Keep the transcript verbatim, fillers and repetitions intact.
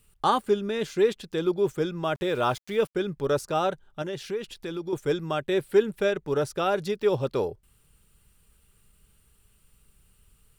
આ ફિલ્મે શ્રેષ્ઠ તેલુગુ ફિલ્મ માટે રાષ્ટ્રીય ફિલ્મ પુરસ્કાર અને શ્રેષ્ઠ તેલુગુ ફિલ્મ માટે ફિલ્મફેર પુરસ્કાર જીત્યો હતો.